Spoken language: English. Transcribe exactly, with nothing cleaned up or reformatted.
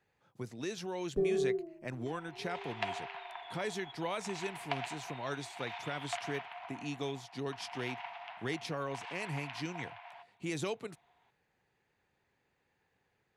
with Liz Rose music and Warner Chappell music. Kaiser draws his influences from artists like Travis Tritt, the Eagles, George Strait, Ray Charles, and Hank Junior He has opened